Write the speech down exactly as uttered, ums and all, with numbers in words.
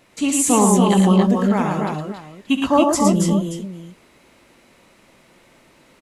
He saw me among the crowd. He called to me,